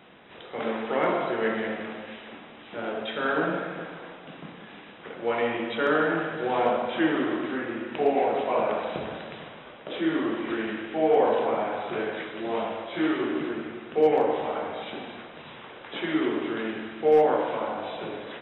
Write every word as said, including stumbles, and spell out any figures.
On the front, doing a uh, turn, one eighty turn, one, two, three, four, five, six, two, three, four, five, six, one, two, three, four, five, six, two, three, four, five, six.